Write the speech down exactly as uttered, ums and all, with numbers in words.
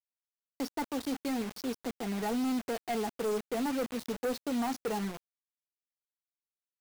Esta posición existe generalmente en las producciones de presupuesto más grandes.